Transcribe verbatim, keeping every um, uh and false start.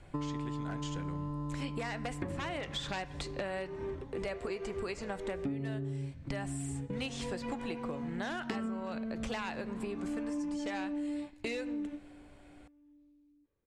unterschiedlichen Einstellungen. Ja, im besten Fall schreibt äh, der Poet, die Poetin auf der Bühne das nicht fürs Publikum, ne? Also klar, irgendwie befindest du dich ja irgendwo